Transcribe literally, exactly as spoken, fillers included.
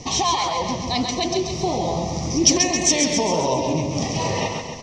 Child, I'm twenty-four. twenty-four.